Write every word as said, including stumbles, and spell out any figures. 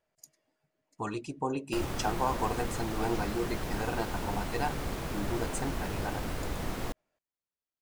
Poliki-poliki txangoak gordetzen duen gailurrik ederrenetako batera inguratzen ari gara.